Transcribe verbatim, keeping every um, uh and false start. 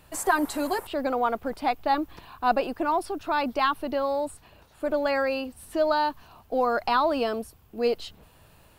On tulips, you're going to want to protect them, uh, but you can also try daffodils, fritillary, scilla, or alliums, which